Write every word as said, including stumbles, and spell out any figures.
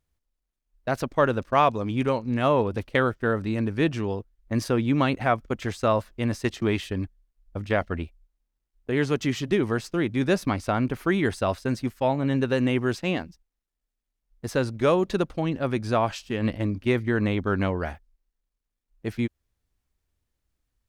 That's a part of the problem. You don't know the character of the individual, and so you might have put yourself in a situation of jeopardy. So here's what you should do. Verse three, do this, my son, to free yourself, since you've fallen into the neighbor's hands. It says, go to the point of exhaustion and give your neighbor no rest. If you